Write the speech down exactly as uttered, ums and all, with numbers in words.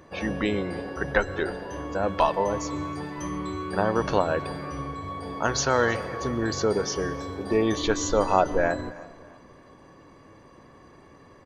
You being productive, that bottle I see. And I replied, I'm sorry, it's a mere soda, sir. The day is just so hot that